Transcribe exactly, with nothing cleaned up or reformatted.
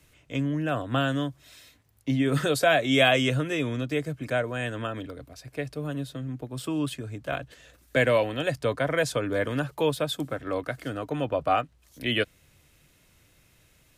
en un lavamano. Y yo, o sea, y ahí es donde uno tiene que explicar, bueno, mami, lo que pasa es que estos baños son un poco sucios y tal. Pero a uno les toca resolver unas cosas súper locas que uno como papá, y yo